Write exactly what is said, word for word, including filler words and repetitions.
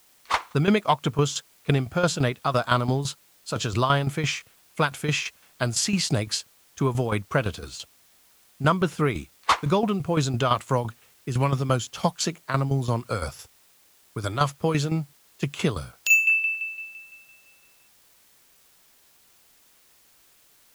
The mimic octopus can impersonate other animals, such as lionfish, flatfish, and sea snakes, to avoid predators. Number three. The golden poison dart frog is one of the most toxic animals on Earth, with enough poison to kill her.